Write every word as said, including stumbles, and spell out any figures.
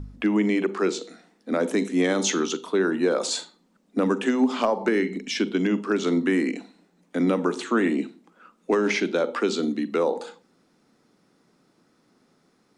Do we need a prison? And I think the answer is a clear yes. Number two, how big should the new prison be? And number three, where should that prison be built?